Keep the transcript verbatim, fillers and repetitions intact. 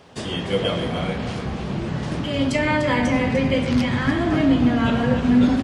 ပြောပြပေးပါမယ်။ Okay, ကျွန်တော်လာကြတဲ့ပြည်သက်ချင်းများအားလုံးပဲမင်္ဂလာပါလို့